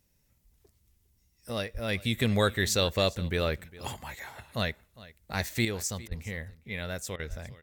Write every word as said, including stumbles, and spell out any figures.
like like you can work yourself up and be like, oh my God, like I feel something here, you know, that sort of thing.